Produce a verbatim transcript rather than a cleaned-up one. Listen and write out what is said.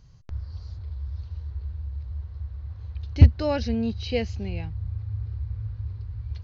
ты тоже нечестная